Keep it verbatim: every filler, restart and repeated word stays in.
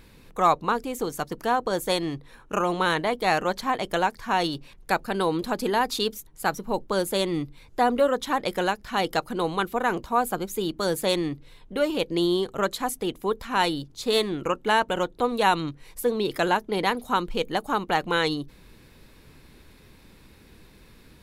กรอบมากที่สุด สามสิบเก้าเปอร์เซ็นต์ รองมาได้แก่รสชาติเอกลักษณ์ไทยกับขนมทอร์ติลล่าชิพส์ สามสิบหกเปอร์เซ็นต์ ตามด้วยรสชาติเอกลักษณ์ไทยกับขนมมันฝรั่งทอด สามสิบสี่เปอร์เซ็นต์ ด้วยเหตุนี้รสชาติสตรีทฟู้ดไทยเช่นรสลาบและรสต้มยำซึ่งมีเอกลักษณ์ในด้านความเผ็ดและความแปลกใหม่